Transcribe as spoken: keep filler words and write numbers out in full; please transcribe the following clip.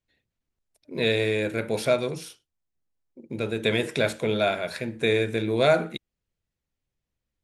eh, reposados, donde te mezclas con la gente del lugar